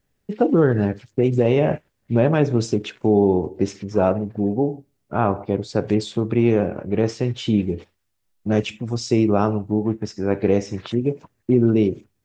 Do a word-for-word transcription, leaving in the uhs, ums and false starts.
Computador, né? Porque a ideia não é mais você, tipo, pesquisar no Google, ah, eu quero saber sobre a Grécia Antiga. Não é tipo você ir lá no Google e pesquisar Grécia Antiga e ler.